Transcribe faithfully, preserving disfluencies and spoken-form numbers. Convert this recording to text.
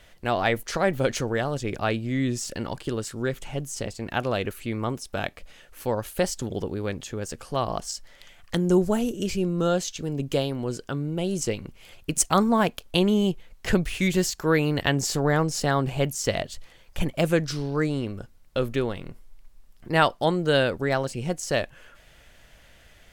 Now, I've tried virtual reality. I used an Oculus Rift headset in Adelaide a few months back for a festival that we went to as a class, and the way it immersed you in the game was amazing. It's unlike any computer screen and surround sound headset can ever dream of doing. Now, on the reality headset,